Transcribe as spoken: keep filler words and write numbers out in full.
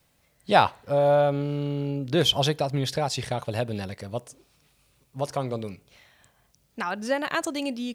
Ja, um, dus als ik de administratie graag wil hebben, Nelleke, wat, wat kan ik dan doen? Nou, er zijn een aantal dingen die je